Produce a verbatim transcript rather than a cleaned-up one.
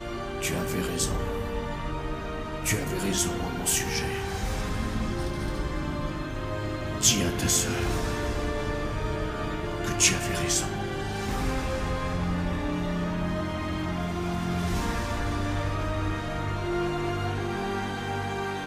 Tu avais raison. Tu avais raison à mon sujet. Dis à ta sœur que tu avais raison.